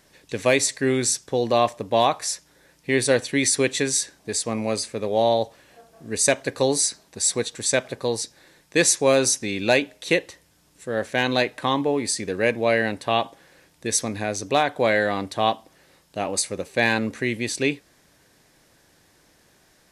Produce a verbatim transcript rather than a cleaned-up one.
device screws pulled off the box. Here's our three switches. This one was for the wall receptacles, the switched receptacles. This was the light kit for our fan light combo. You see the red wire on top. This one has a black wire on top. That was for the fan previously.